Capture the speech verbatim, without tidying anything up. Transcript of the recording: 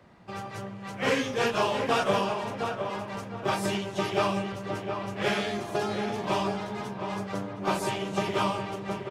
ای دلآوران بسیجیان، ای خوبان بسیجیان.